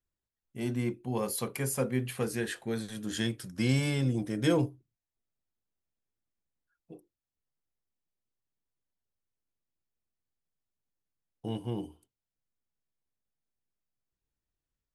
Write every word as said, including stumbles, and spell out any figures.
Ele, porra, só quer saber de fazer as coisas do jeito dele, entendeu? Uhum.